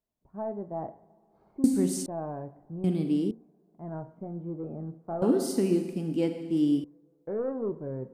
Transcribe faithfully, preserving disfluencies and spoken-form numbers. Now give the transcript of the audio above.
part of that superstar community, and I'll send you the info so you can get the early bird